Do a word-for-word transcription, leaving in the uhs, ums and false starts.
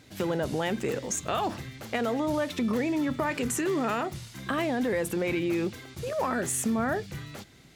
filling up landfills. Oh, and a little extra green in your pocket too, huh? I underestimated you. You aren't smart.